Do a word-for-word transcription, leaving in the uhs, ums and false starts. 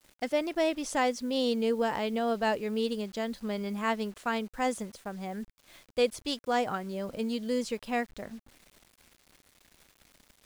If anybody besides me knew what I know about your meeting a gentleman and having fine presents from him, they'd speak light on you, and you'd lose your character.